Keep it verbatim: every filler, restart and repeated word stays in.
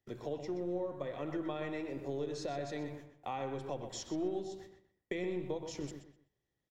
the culture war by undermining and politicizing Iowa's public schools, banning books from